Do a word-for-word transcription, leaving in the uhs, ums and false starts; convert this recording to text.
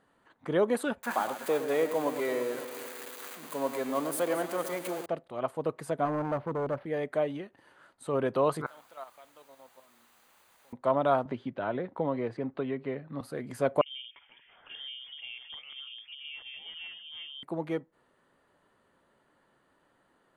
Creo que eso es parte de como que, como que no necesariamente nos tienen que gustar todas las fotos que sacamos en la fotografía de calle, sobre todo si estamos trabajando como con, con cámaras digitales, como que siento yo que, no sé, quizás como que